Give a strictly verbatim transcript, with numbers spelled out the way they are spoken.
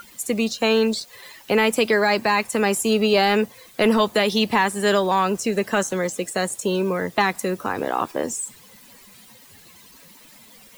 to be changed, and I take it right back to my C V M and hope that he passes it along to the customer success team or back to the climate office.